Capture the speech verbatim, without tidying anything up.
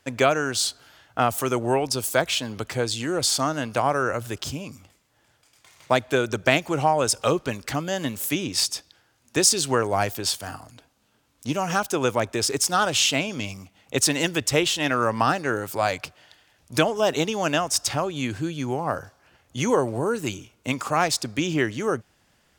the gutters uh, for the world's affection because you're a son and daughter of the King. Like the, the banquet hall is open. Come in and feast. This is where life is found. You don't have to live like this. It's not a shaming. It's an invitation and a reminder of like, don't let anyone else tell you who you are. You are worthy in Christ to be here. You are